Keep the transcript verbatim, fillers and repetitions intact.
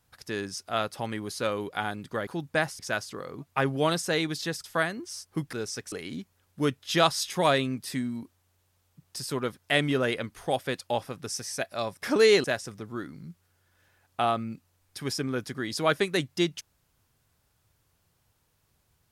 actors, uh, Tommy Wiseau and Greg, called Best Cestro. I want to say it was just friends who basically were just trying to to sort of emulate and profit off of the success of clear success of The Room, um, to a similar degree. So I think they did